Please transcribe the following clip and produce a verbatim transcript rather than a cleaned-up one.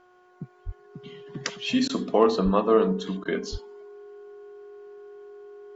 She supports a mother and two kids.